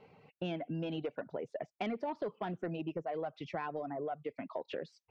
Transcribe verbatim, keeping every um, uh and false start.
in many different places. And it's also fun for me because I love to travel and I love different cultures.